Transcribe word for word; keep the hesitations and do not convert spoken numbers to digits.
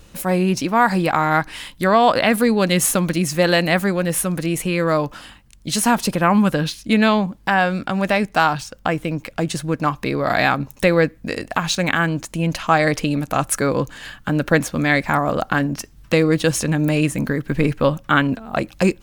afraid. You are who you are. You're all. Everyone is somebody's villain. Everyone is somebody's hero. You just have to get on with it, you know. Um, and without that, I think I just would not be where I am. They were Aisling and the entire team at that school, and the principal Mary Carroll, and they were just an amazing group of people. And I, I,